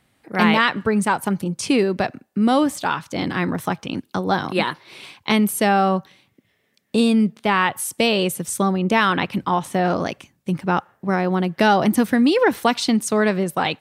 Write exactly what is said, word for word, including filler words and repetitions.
Right. And that brings out something too. But most often I'm reflecting alone. Yeah. And so in that space of slowing down, I can also like think about where I want to go. And so for me, reflection sort of is like